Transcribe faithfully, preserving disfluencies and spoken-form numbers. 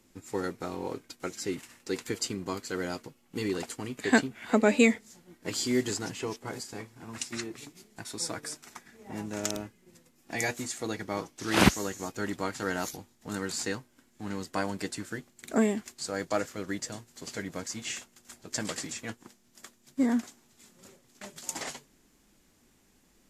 for about, I'd say, like fifteen bucks. I read Apple. Maybe like twenty, fifteen. How, how about here? Uh, here does not show a price tag. I don't see it. That's what sucks. And uh, I got these for like about three for like about thirty bucks. I read Apple when there was a sale. When it was buy one get two free. Oh yeah. So I bought it for the retail. So it's thirty bucks each. So ten bucks each. You know. Yeah.